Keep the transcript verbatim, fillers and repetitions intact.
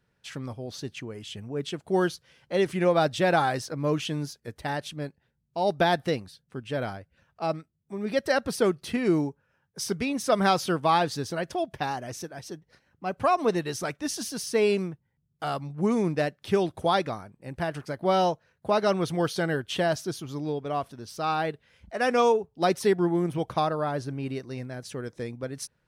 from the whole situation, which, of course, and if you know about Jedis, emotions, attachment, all bad things for Jedi. Um, when we get to episode two, Sabine somehow survives this. And I told Pat, I said, I said, my problem with it is like, this is the same um, wound that killed Qui-Gon. And Patrick's like, well, Qui-Gon was more center chest. This was a little bit off to the side. And I know lightsaber wounds will cauterize immediately and that sort of thing, but it's